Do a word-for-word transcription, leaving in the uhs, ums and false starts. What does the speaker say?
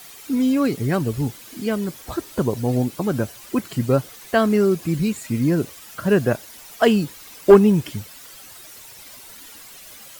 ꯃꯤꯑꯣꯏ ꯑꯌꯥꯝꯕꯕꯨ ꯌꯥꯝꯅ ꯐꯠꯇꯕ ꯃꯑꯣꯡ ꯑꯃꯗ ꯎꯠꯈꯤꯕ ꯇꯥꯃꯤꯜ ꯇꯤ ꯚꯤ ꯁꯤꯔꯤꯌꯦꯜ ꯈꯔꯗ ꯑꯩ ꯑꯣꯅꯤꯡꯈꯤ꯫